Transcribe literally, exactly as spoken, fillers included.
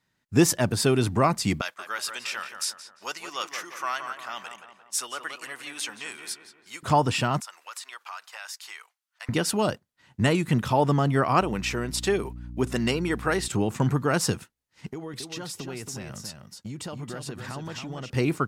This episode is brought to you by Progressive Insurance. Whether you love true crime or comedy, celebrity interviews or news, you call the shots on what's in your podcast queue. And guess what? Now you can call them on your auto insurance too with the Name Your Price tool from Progressive. It works, it works just the way it, the way it sounds. You tell you Progressive, tell Progressive how much you want to pay for